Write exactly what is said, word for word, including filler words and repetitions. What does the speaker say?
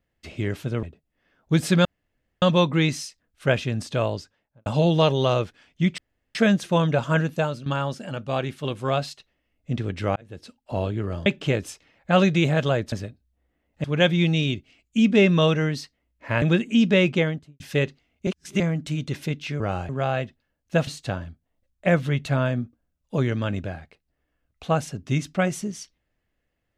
here for the ride. With some elbow grease, fresh installs, and a whole lot of love, you transformed one hundred thousand miles and a body full of rust into a drive that's all your own. Brake kits, L E D headlights, and whatever you need, eBay Motors, and with eBay Guaranteed Fit, it's guaranteed to fit your ride, ride the first time, every time, or your money back. Plus, at these prices,